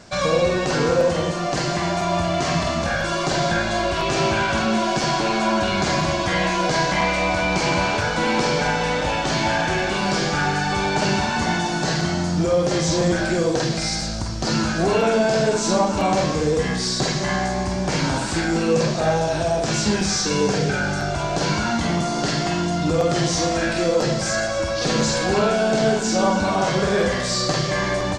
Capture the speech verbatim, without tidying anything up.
Love is a ghost, words on my lips, I feel I have to say. Love is a ghost, just words on my lips.